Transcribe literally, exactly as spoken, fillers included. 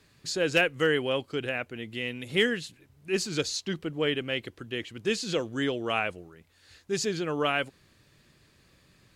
Says that very well could happen again. Here's this is a stupid way to make a prediction, but this is a real rivalry. This isn't a rivalry.